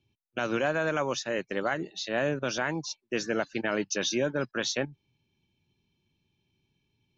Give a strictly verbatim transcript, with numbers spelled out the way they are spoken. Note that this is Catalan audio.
La durada de la bossa de treball serà de dos anys des de la finalització del present.